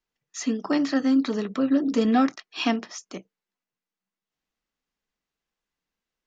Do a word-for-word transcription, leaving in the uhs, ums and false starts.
Se encuentra dentro del pueblo de North Hempstead.